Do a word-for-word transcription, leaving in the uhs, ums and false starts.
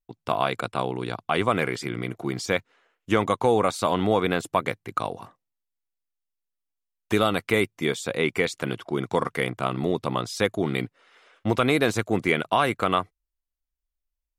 mutta aikatauluja aivan eri silmin kuin se, jonka kourassa on muovinen spagettikauha. Tilanne keittiössä ei kestänyt kuin korkeintaan muutaman sekunnin, mutta niiden sekuntien aikana